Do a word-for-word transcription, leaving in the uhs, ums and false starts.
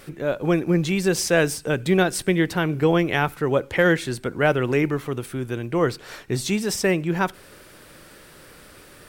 uh, when, when Jesus says, uh, do not spend your time going after what perishes, but rather labor for the food that endures, is Jesus saying you have